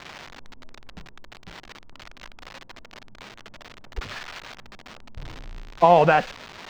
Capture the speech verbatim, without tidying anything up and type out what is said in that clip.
Oh, that's